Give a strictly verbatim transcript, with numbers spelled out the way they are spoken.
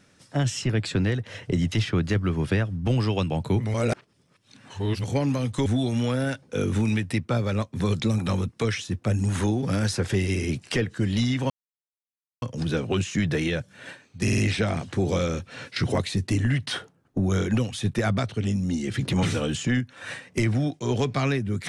Insurrectionnel, édité chez Au Diable Vauvert. Bonjour Juan Branco. Voilà. Juan Branco, vous au moins, euh, vous ne mettez pas votre langue dans votre poche, c'est pas nouveau, hein, ça fait quelques livres. On vous a reçu d'ailleurs déjà pour, euh, je crois que c'était Lutte, ou euh, non, c'était Abattre l'ennemi, effectivement vous avez reçu, et vous reparlez de